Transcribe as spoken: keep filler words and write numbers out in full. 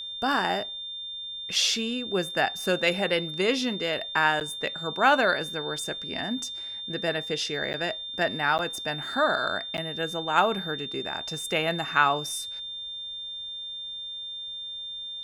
But she was that, so they had envisioned it as that her brother as the recipient, the beneficiary of it, but now it's been her, and it has allowed her to do that, to stay in the house.